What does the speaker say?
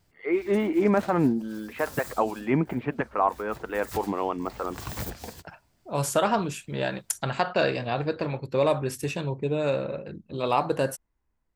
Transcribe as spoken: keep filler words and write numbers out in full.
ايه ايه ايه مثلا اللي شدك او اللي يمكن يشدك في العربيات اللي هي الفورمولا واحد مثلا؟ هو الصراحة مش يعني، أنا حتى يعني عارف أنت لما كنت بلعب بلاي ستيشن وكده، الألعاب بتاعت